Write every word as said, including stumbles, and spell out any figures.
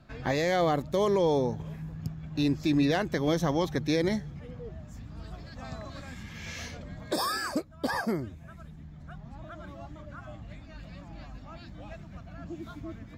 Ahí llega Bartolo, intimidante con esa voz que tiene.